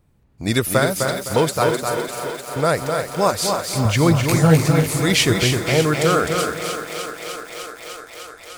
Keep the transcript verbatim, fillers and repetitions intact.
Need it fast? Need it fast? Most items tonight. Plus, Plus enjoy guaranteed free shipping and returns.